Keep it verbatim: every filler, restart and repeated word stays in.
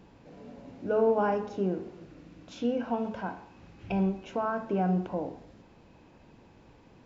Loh Wai Kiew Chee Hong Tat and Chua Thian Poh